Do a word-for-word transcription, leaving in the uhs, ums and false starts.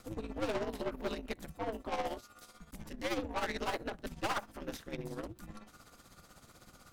We will, Lord willing, get to phone calls. Today, we're already lighting up the dock from the screening room.